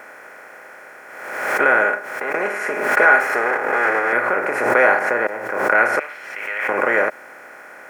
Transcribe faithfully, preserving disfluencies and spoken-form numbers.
Claro, en ese caso, bueno, lo mejor que se puede hacer en estos casos, si querés un ruido